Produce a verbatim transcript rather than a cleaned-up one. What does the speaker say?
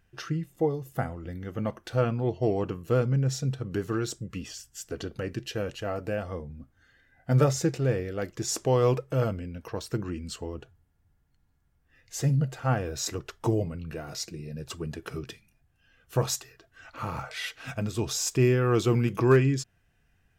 trefoil fouling of a nocturnal horde of verminous and herbivorous beasts that had made the churchyard their home, and thus it lay like despoiled ermine across the greensward. Saint Matthias looked gaunt and ghastly in its winter coating, frosted, harsh, and as austere as only greys.